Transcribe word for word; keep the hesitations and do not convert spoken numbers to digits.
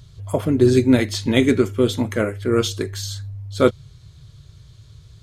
often designates negative personal characteristics, such